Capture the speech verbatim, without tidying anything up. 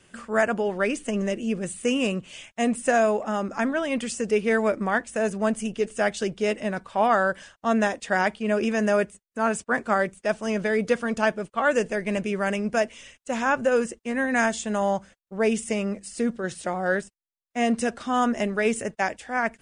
incredible racing that he was seeing. And so um, I'm really interested to hear what Mark says once he gets to actually get in a car on that track. You know, even though it's not a sprint car, it's definitely a very different type of car that they're going to be running. But to have those international racing superstars and to come and race at that track,